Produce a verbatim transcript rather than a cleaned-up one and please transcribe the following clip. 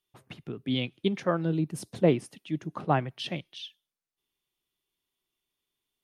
of people being internally displaced due to climate change.